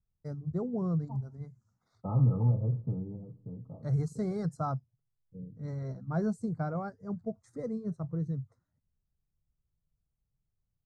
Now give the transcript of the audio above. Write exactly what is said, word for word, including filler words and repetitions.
É, não deu um ano ainda, né? Ah, não, é recém, é recém, cara. É recente, sabe? É. É, mas assim, cara, é um pouco diferente, sabe? Por exemplo,